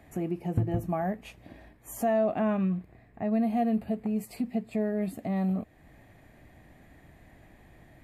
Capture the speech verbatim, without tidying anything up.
because it is March. So um, I went ahead and put these two pictures and